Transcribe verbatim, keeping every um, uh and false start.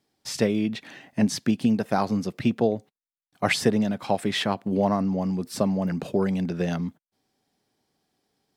stage and speaking to thousands of people, or sitting in a coffee shop one-on-one with someone and pouring into them.